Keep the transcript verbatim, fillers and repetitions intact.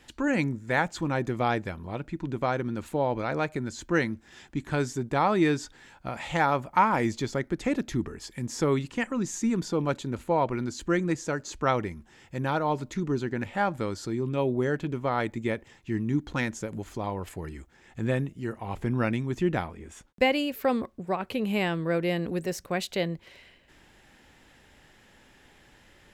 Spring, that's when I divide them. A lot of people divide them in the fall, but I like in the spring because the dahlias uh, have eyes just like potato tubers. And so you can't really see them so much in the fall, but in the spring they start sprouting. And not all the tubers are going to have those, so you'll know where to divide to get your new plants that will flower for you. And then you're off and running with your dahlias. Betty from Rockingham wrote in with this question.